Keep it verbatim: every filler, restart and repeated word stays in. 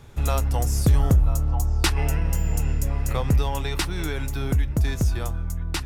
L'attention, comme dans les ruelles de Lutetia.